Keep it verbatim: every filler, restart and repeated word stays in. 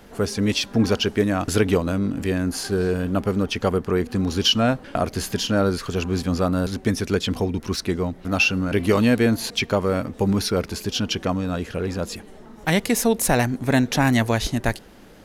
Kwestia mieć punkt zaczepienia z regionem, więc na pewno ciekawe projekty muzyczne, artystyczne, ale chociażby związane z pięćsetleciem hołdu pruskiego w naszym regionie, więc ciekawe pomysły artystyczne, czekamy na ich realizację. A jakie są cele wręczania właśnie takich